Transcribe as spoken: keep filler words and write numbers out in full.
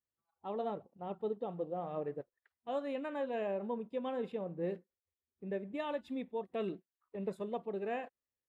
அவ்வளோதான் இருக்கும். நாற்பது டு ஐம்பது தான் ஆவரேஜ். அதாவது என்னென்ன இதில் ரொம்ப முக்கியமான விஷயம் வந்து இந்த வித்யாலட்சுமி போர்ட்டல் என்று சொல்லப்படுகிற